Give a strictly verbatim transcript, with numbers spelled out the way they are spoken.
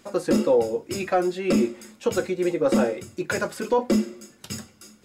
タップするといい感じ。ちょっと聞いてみてください。いっかいタップすると